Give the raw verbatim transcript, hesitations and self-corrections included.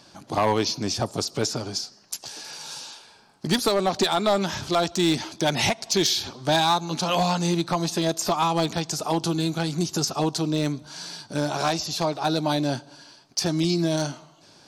Brauche ich nicht, habe was Besseres. Dann gibt es aber noch die anderen, vielleicht die dann hektisch werden und sagen, oh nee, wie komme ich denn jetzt zur Arbeit? Kann ich das Auto nehmen? Kann ich nicht das Auto nehmen? Äh, erreiche ich heute alle meine Termine?